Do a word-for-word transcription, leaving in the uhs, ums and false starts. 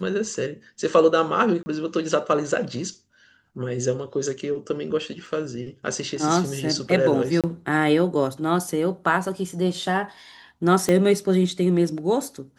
Mas é sério. Você falou da Marvel, inclusive eu tô desatualizadíssimo. Mas é uma coisa que eu também gosto de fazer. Assistir esses filmes de Nossa, é é bom, viu? super-heróis. Ah, eu gosto. Nossa, eu passo aqui se deixar. Nossa, eu e meu esposo, a gente tem o mesmo gosto.